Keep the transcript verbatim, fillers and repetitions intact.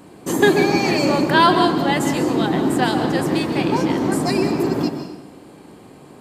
Well, God will bless you one, so just be patient.